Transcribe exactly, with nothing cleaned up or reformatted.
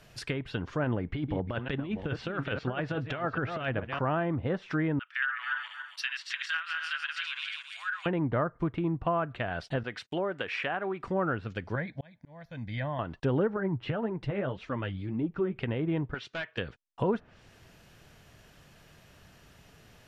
escapes and friendly people, but beneath the surface lies a darker side of crime, history, and the paranormal. Since two thousand seventeen, the award-winning Dark Poutine podcast has explored the shadowy corners of the Great White North and beyond, delivering chilling tales from a uniquely Canadian perspective. Host